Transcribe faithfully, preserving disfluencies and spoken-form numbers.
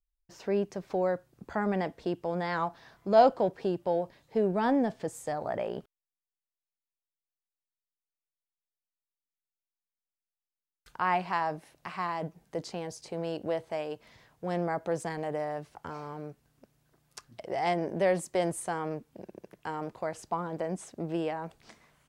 Three to four permanent people now, local people who run the facility. I have had the chance to meet with a W I N representative, um, and there's been some um, correspondence via